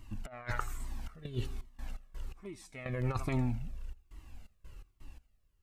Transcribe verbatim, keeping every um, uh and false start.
back, pretty, pretty standard, nothing